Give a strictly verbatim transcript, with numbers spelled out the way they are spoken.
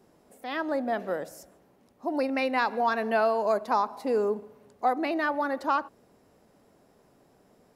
family members whom we may not want to know or talk to, or may not want to talk